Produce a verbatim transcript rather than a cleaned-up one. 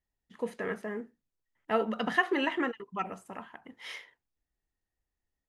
الكفتة مثلا. او ب- بخاف من اللحمة اللي من بره الصراحة يعني.